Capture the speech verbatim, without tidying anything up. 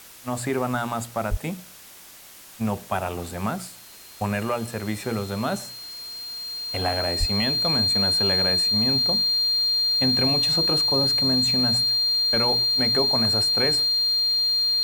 no sirva nada más para ti, sino para los demás, ponerlo al servicio de los demás. El agradecimiento, mencionaste el agradecimiento, entre muchas otras cosas que mencionaste, pero me quedo con esas tres.